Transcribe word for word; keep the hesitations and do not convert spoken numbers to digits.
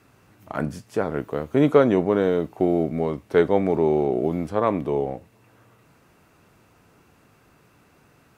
안 짓지 않을 거야. 그러니까 요번에 그 뭐 대검으로 온 사람도